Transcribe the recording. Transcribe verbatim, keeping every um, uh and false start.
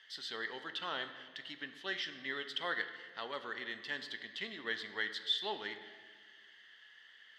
necessary over time to keep inflation near its target. However, it intends to continue raising rates slowly